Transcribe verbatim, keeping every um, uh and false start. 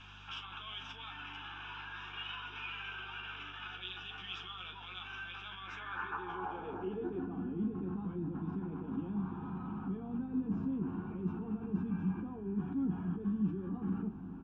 Encore une fois. Il y a de l'épuisement là. Voilà. Intervention rapide des Jeux de Il était temps, là. Il était temps que les officiels interviennent. Mais on a laissé, est-ce qu'on a laissé du temps aux deux belligérants?